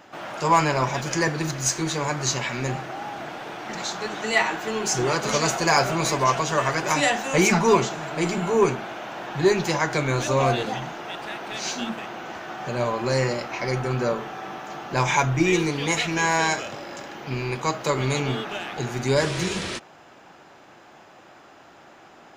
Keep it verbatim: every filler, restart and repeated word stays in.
طبعا انا لو حطيت اللعبه دي في الديسكربشن محدش هيحملها عشان ده طلع ألفين وسبعتاشر دلوقتي خلاص طلع ألفين وسبعتاشر وحاجات احلى. هيجيب جول هيجيب جول بلنتي حكم يا ظالم. لا والله حاجات جامده قوي. لو حابين ان احنا نكتر من الفيديوهات دي